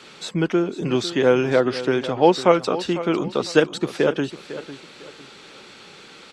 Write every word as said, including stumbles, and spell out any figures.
Mittel, industriell hergestellte Haushaltsartikel und das selbstgefertigte